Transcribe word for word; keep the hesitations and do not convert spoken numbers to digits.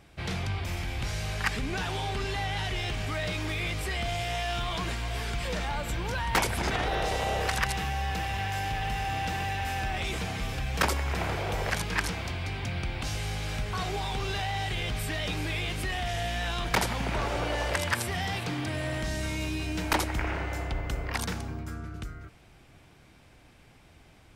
And I won't let it break me down as it wrecks me. I won't let it take me down. I won't let it take me.